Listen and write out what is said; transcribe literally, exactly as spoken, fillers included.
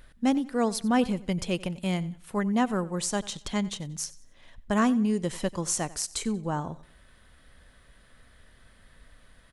Many girls might have been taken in, for never were such attentions, but I knew the fickle sex too well.